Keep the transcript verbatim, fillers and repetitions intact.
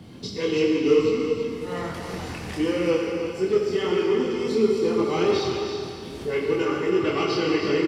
erleben dürfen. Wir sind jetzt hier an einem unwesentlichen Bereich, der im Grunde am Ende der Radschnellmechanik